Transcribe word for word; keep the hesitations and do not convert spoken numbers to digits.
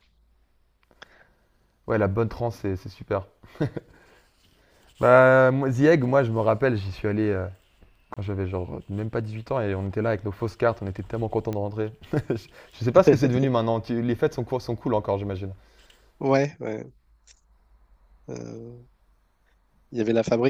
Ouais, la bonne transe, c'est c'est super. Bah, moi, The Egg, moi, je me rappelle, j'y suis allé euh, quand j'avais genre même pas dix-huit ans et on était là avec nos fausses cartes, on était tellement contents de rentrer. Je je sais pas ce que c'est devenu maintenant. Tu- les fêtes sont, cool- sont cool encore, j'imagine. Ouais, ouais. Euh, Il y avait la fabrique.